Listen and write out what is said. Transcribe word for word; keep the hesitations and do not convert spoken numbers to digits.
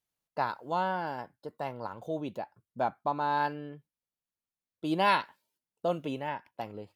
กะว่าจะแต่งหลังโควิดอะ แบบประมาณ ปีหน้า ต้นปีหน้าแต่งเลย